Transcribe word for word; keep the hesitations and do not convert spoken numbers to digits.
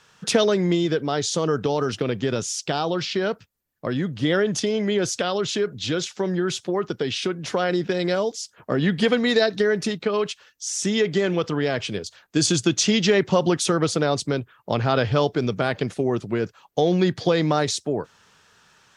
telling me that my son or daughter is going to get a scholarship? Are you guaranteeing me a scholarship just from your sport that they shouldn't try anything else? Are you giving me that guarantee, Coach? See again what the reaction is. This is the T J public service announcement on how to help in the back and forth with Only Play My Sport.